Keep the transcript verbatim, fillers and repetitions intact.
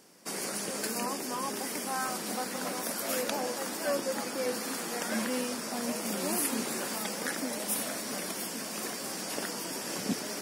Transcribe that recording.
No, no, bo chyba, chyba to ma